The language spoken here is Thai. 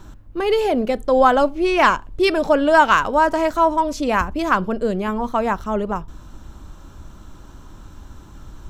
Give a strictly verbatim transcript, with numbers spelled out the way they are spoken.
ไม่ได้เห็นแก่ตัวแล้วพี่อ่ะพี่เป็นคนเลือกอ่ะว่าจะให้เข้าห้องเชียร์พี่ถามคนอื่นยังว่าเขาอยากเข้าหรือเปล่า